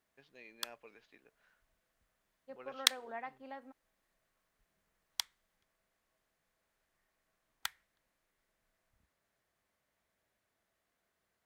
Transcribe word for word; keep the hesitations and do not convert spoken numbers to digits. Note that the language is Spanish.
ni nada por el estilo. Que por, por lo regular aquí las